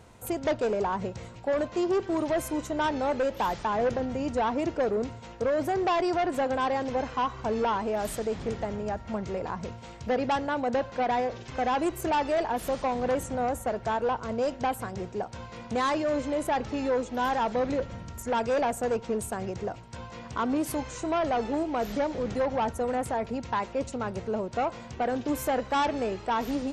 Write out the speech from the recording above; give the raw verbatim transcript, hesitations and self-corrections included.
सिद्ध केलेला आहे। कोणतीही पूर्व सूचना न देता टाळेबंदी जाहीर करून रोजंदारीवर जगणाऱ्यांवर हा हल्ला आहे असं देखील त्यांनी यात म्हटलेलं आहे। गरिबांना मदत करावीच लागेल असं काँग्रेसनं सरकारला अनेकदा सांगितलं। न्याय योजनेसारखी योजना राबवलीच लागेल असं देखील सांगितलं। आम्ही सूक्ष्म लघु मध्यम उद्योग वाचवण्यासाठी पॅकेज मागितलं होतं, परंतु सरकारने काहीही